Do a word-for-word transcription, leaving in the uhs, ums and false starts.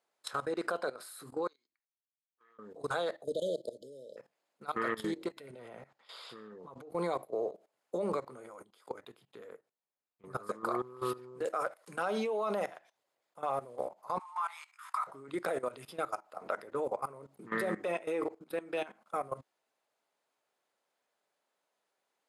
喋り方がすごいうん。穏や穏やかで、なんか聞いててね、うん。ま、僕にはこう、音楽のように聞こえてきて、うなぜか。ーん。で、あ、内容はね、あの、あんまり深く理解はできなかったんだけど、あの、うん。全編英語全編あの